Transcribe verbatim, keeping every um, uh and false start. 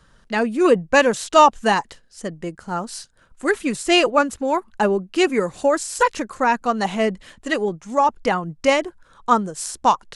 "Now you had better stop that," said Big Klaus, "for if you say it once more, I will give your horse such a crack on the head that it will drop down dead on the spot."